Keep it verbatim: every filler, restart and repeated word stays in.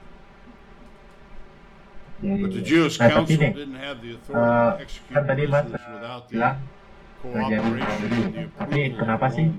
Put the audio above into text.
Ya, But the Jewish nah, Council nih, didn't have the authority uh, to execute kan tadi Mas bilang nggak jadi dulu. Tapi kenapa sih